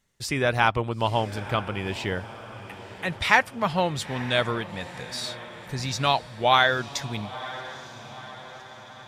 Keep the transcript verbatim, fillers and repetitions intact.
to see that happen with Mahomes and company this year. And Patrick Mahomes will never admit this because he's not wired to in-